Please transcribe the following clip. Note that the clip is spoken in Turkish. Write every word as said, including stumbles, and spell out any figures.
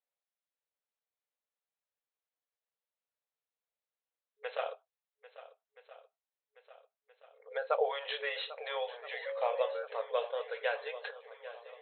Mesela mesela mesela mesela mesela mesela oyuncu değişikliği olunca yukarıdan böyle takla ata ata gelecek.